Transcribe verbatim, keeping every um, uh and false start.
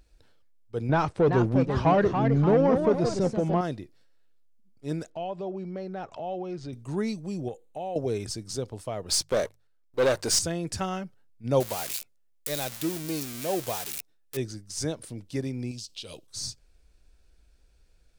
but not for not the weak-hearted, nor for the simple-minded. And although we may not always agree, we will always exemplify respect. But at the same time, nobody, and I do mean nobody, is exempt from getting these jokes.